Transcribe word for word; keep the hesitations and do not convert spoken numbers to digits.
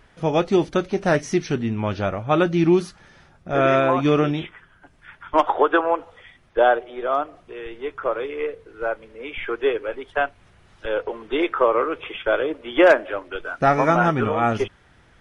اتفاقاتی افتاد که تکذیب شد این ماجرا. حالا دیروز یورونی ما خودمون در ایران یک کارهای زمینه‌ای شده ولی کن عمده کارا رو کشورهای دیگه انجام دادن. دقیقاً همین رو عرض